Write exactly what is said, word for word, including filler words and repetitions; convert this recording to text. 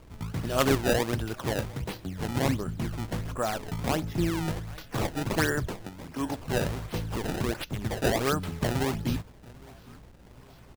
and others rolled into the club. Remember, you can subscribe to iTunes, Stitcher, Google Play. Just click in order and we'll be